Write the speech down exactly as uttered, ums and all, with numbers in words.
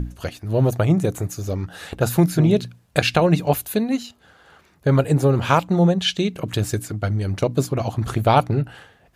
sprechen. Wollen wir uns mal hinsetzen zusammen? Das funktioniert mhm. erstaunlich oft, finde ich. Wenn man in so einem harten Moment steht, ob das jetzt bei mir im Job ist oder auch im Privaten,